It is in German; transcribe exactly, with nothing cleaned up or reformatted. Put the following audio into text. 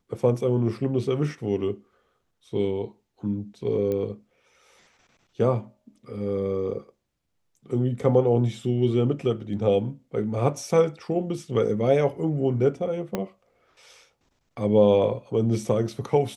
Er fand es einfach nur schlimm, dass er erwischt wurde. So, und äh, ja, äh, irgendwie kann man auch nicht so sehr Mitleid mit ihm haben. Weil man hat es halt schon ein bisschen, weil er war ja auch irgendwo ein netter einfach. Aber am Ende des Tages verkaufst